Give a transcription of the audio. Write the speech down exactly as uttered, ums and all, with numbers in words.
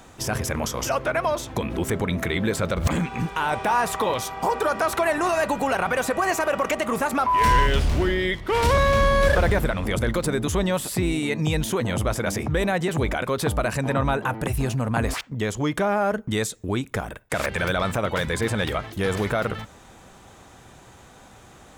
Paisajes hermosos. ¡Lo tenemos! Conduce por increíbles atar... ¡Atascos! ¡Otro atasco en el nudo de Cucularra! Pero ¿se puede saber por qué te cruzas, mam...? Yes, we car. ¿Para qué hacer anuncios del coche de tus sueños si ni en sueños va a ser así? Ven a Yes We Car. Coches para gente normal a precios normales. Yes We Car. Yes We Car. Carretera de la Avanzada cuarenta y seis en La Lleva. Yes We Car.